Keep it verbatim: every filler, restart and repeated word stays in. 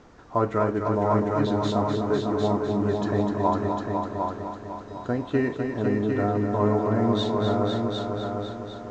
Hydrated line isn't something that you want in your team line. Thank you, and um, by all means,